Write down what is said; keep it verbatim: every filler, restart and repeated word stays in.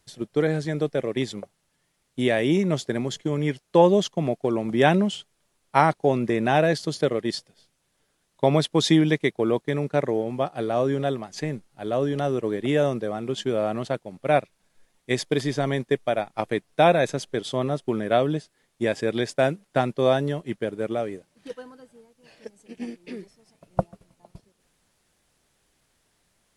estructura es haciendo terrorismo. Y ahí nos tenemos que unir todos como colombianos a condenar a estos terroristas. ¿Cómo es posible que coloquen un carrobomba al lado de un almacén, al lado de una droguería donde van los ciudadanos a comprar? Es precisamente para afectar a esas personas vulnerables y hacerles tan, tanto daño y perder la vida. ¿Qué podemos decir de quienes se encargan de esos